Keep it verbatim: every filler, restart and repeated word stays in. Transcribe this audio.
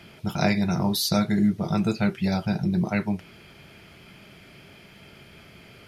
nach eigener Aussage über anderthalb Jahre an dem Album.